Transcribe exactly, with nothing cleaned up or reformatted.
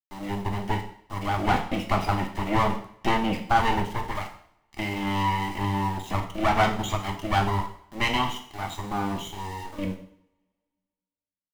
por la web espacial exterior, que han estado nosotros, que eh, se alquilaban, pues han alquilado menos, las hemos eh,